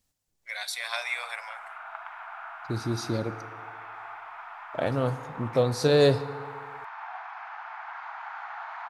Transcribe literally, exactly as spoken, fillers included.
Gracias a Dios, hermano. Sí, sí, es cierto. Bueno, entonces,